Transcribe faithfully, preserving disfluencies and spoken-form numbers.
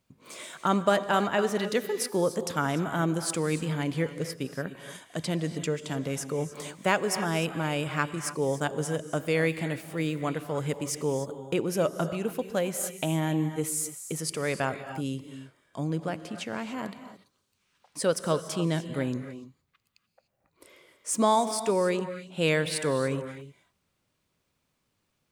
Um, but um, I was at a different school at the time. Um, the story behind here, the speaker attended the Georgetown Day School. That was my my happy school. That was a, a very kind of free, wonderful hippie school. It was a, a beautiful place, and this is a story about the only black teacher I had. So it's called Tina Green. Small story, hair story.